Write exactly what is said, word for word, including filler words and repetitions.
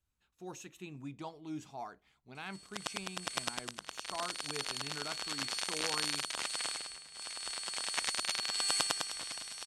four sixteen, we don't lose heart. When I'm preaching and I start with an introductory story,